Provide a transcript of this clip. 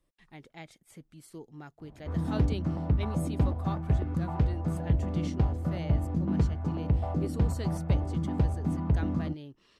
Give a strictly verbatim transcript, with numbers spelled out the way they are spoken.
and at Tshepiso Makwetla. The Gauteng Ministry for Cooperative Governance and Traditional Affairs, Puma Shatile, is also expected to visit Kampaneng